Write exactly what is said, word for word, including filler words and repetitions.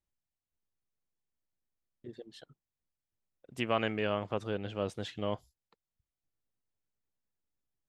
Die sind schon- die waren in mehreren vertreten, ich weiß nicht genau.